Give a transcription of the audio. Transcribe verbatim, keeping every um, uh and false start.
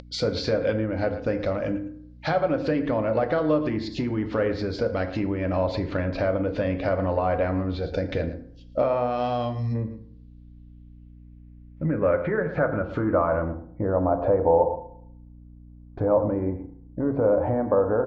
So I just had, I didn't even have to think on it. And having to think on it, like I love these Kiwi phrases that my Kiwi and Aussie friends, having to think, having to lie down. I was just thinking, um, let me look. Here's having a food item here on my table to help me. Here's a hamburger.